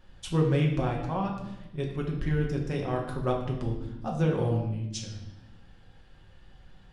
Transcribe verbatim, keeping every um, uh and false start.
were made by God, it would appear that they are corruptible of their own nature.